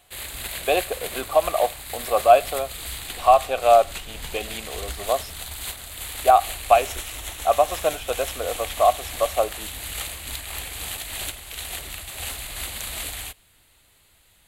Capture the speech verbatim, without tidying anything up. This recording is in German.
willkommen auf unserer Seite, Paartherapie Berlin oder sowas. Ja, weiß ich. Aber was ist, wenn du stattdessen mit etwas startest, was halt die